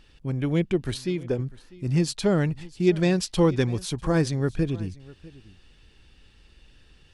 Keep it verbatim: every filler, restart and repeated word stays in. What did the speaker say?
When De Winter perceived them, in his turn he advanced toward them with surprising rapidity.